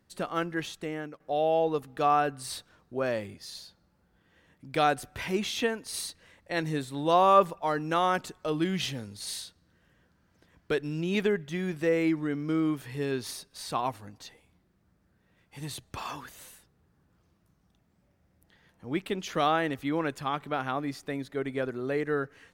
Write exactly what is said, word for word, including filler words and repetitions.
to understand all of God's ways. God's patience and His love are not illusions, but neither do they remove His sovereignty. It is both. And we can try, and if you want to talk about how these things go together later,